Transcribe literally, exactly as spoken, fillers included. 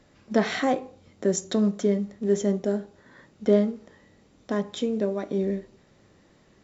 the height the 中间 the center then touching the white area